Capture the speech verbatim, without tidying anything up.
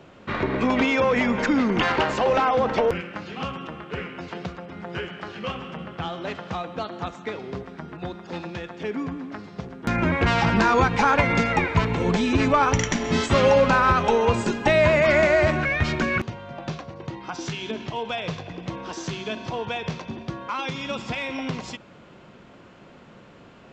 海を行く空を飛ぶ誰かが助けを求めてる花は枯れ鳥は空を捨て走れ飛べ走れ飛べ愛の戦士